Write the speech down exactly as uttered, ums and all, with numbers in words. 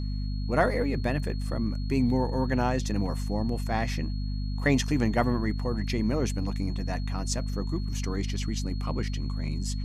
Would our area benefit from being more organized in a more formal fashion? Crain's Cleveland government reporter Jay Miller has been looking into that concept for a group of stories just recently published in Crain's.